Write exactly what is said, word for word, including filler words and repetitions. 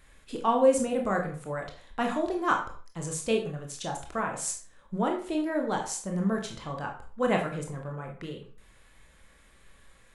He always made a bargain for it by holding up, as a statement of its just price, one finger less than the merchant held up, whatever his number might be.